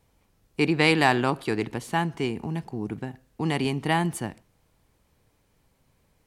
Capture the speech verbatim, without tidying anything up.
e rivela all'occhio del passante una curva, una rientranza